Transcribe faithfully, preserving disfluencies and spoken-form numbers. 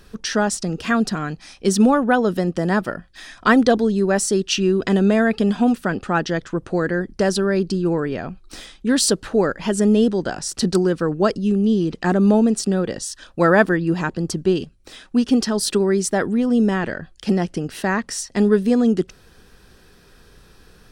trust, and count on is more relevant than ever. I'm W S H U and American Homefront Project reporter Desiree Diorio. Your support has enabled us to deliver what you need at a moment's notice, wherever you happen to be. We can tell stories that really matter, connecting facts and revealing the